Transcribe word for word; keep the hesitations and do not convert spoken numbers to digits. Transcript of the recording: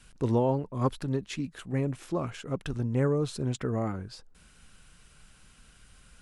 The long, obstinate cheeks ran flush up to the narrow, sinister eyes.